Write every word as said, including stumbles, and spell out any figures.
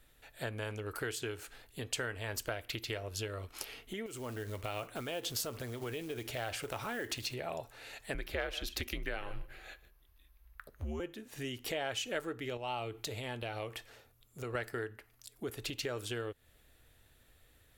and then the recursive in turn hands back T T L of zero. He was wondering about, imagine something that went into the cache with a higher T T L, and the cache is ticking down. Would the cache ever be allowed to hand out the record with a T T L of zero?